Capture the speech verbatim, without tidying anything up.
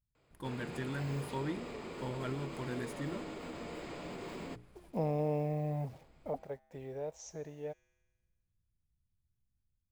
convertirla en un hobby o algo por el estilo? Mm, otra actividad sería